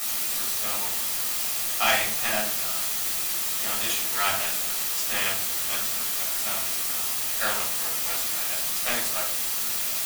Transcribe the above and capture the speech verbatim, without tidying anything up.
So I had, uh, you know, an issue where I had to stay up in Windsor, but uh, Carolyn Northwest, I had to stay, so I